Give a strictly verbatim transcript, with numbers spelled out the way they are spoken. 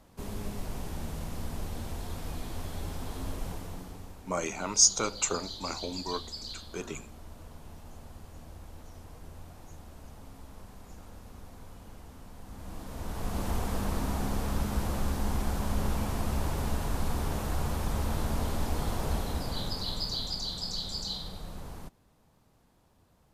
My hamster turned my homework into bedding.